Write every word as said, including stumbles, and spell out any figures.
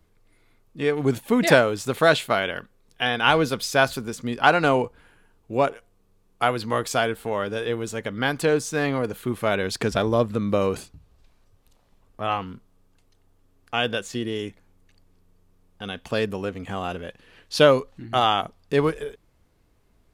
Yeah, with Futos, yeah. the Fresh Fighter. And I was obsessed with this music. I don't know what I was more excited for, that it was like a Mentos thing or the Foo Fighters, because I love them both. Um, I had that C D, and I played the living hell out of it. So mm-hmm. uh, it was